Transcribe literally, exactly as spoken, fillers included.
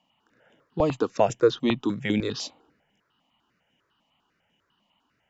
What IS The fastest Way to Vilnius